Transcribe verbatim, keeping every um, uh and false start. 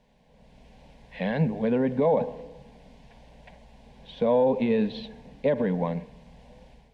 and whither it goeth. So is everyone